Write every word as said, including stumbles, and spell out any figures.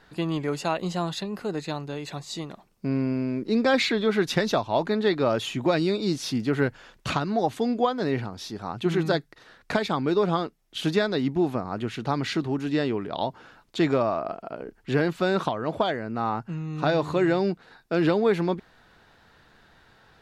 给你留下印象深刻的这样的一场戏呢？嗯，应该是就是钱小豪跟这个许冠英一起就是谈墨封关的那场戏哈，就是在开场没多长时间的一部分啊，就是他们师徒之间有聊这个人分好人坏人呐、啊嗯，还有和人呃人为什么